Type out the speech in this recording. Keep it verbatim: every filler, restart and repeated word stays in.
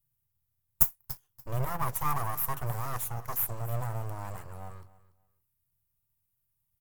Nina abakyala baffe tunaye asooka simulimu lunaana n'omu.